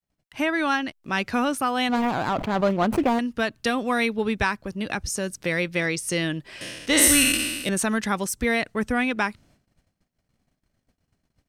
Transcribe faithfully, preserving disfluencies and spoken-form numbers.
Hey everyone, my co-host Lale and I are out traveling once again, but don't worry, we'll be back with new episodes very, very soon. This week, in the summer travel spirit, we're throwing it back